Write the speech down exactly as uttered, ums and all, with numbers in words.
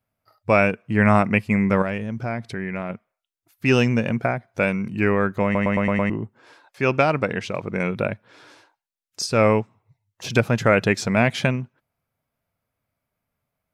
but you're not making the right impact, or you're not feeling the impact, then you're going, going, going to feel bad about yourself at the end of the day. So you should definitely try to take some action.